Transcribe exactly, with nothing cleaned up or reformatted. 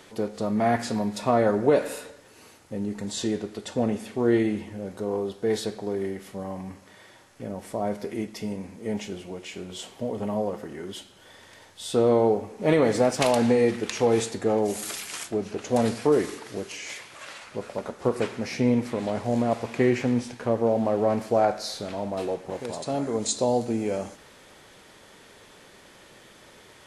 at uh, maximum tire width, and you can see that the twenty-three uh, goes basically from you know five to eighteen inches, which is more than I'll ever use. So anyways, that's how I made the choice to go with the twenty-three, which looked like a perfect machine for my home applications to cover all my run flats and all my low profile. Okay, it's time to install the uh,